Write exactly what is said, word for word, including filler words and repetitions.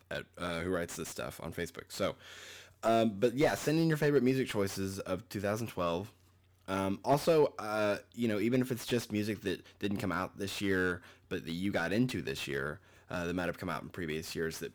at, uh, who writes this stuff on Facebook. So, um, but yeah, send in your favorite music choices of two thousand twelve. Um, also, uh, you know, even if it's just music that didn't come out this year, but that you got into this year, uh, that might have come out in previous years that